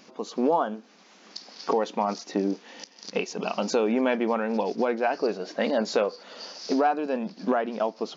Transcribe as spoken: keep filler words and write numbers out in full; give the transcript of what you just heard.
plus one corresponds to A sub L. And so you might be wondering, well, what exactly is this thing? And so rather than writing L plus